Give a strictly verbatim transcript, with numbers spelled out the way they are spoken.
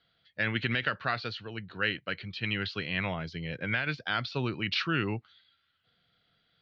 And we can make our process really great by continuously analyzing it. And that is absolutely true